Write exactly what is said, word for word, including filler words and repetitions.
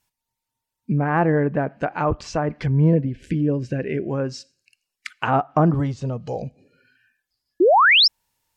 matter that the outside community feels that it was uh, unreasonable.